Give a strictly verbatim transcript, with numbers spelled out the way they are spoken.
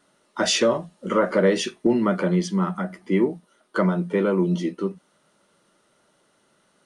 Això requereix un mecanisme actiu que manté la longitud.